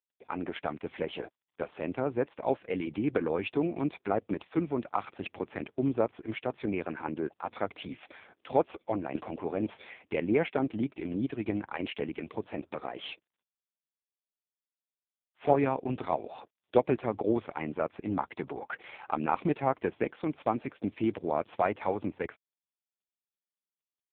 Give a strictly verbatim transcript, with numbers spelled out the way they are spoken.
Die angestammte Fläche. Das Center setzt auf L E D-Beleuchtung und bleibt mit fünfundachtzig Prozent Umsatz im stationären Handel attraktiv, trotz Online-Konkurrenz. Der Leerstand liegt im niedrigen einstelligen Prozentbereich. Feuer und Rauch. Doppelter Großeinsatz in Magdeburg. Am Nachmittag des sechsundzwanzigsten Februar zweitausendsechs